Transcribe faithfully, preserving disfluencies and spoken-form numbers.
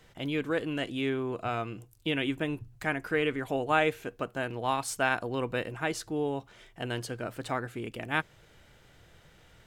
And you had written that you, um, you know, you've been kind of creative your whole life, but then lost that a little bit in high school and then took up photography again after.